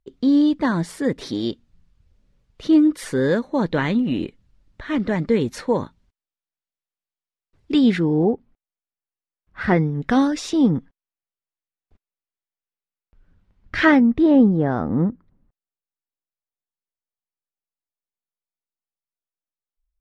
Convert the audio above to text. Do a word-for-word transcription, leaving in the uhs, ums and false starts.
一到四题，听词或短语，判断对错。例如，很高兴，看电影。